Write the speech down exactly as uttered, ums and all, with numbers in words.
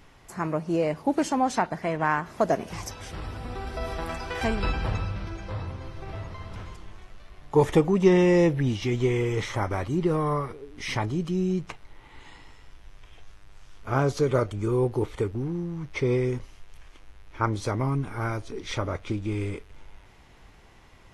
همراهی خوب شما. شب بخیر و خدا نگهدار. خیلی گفتگوی ویژه خبری را شنیدید از رادیو گفتگو که همزمان از شبکه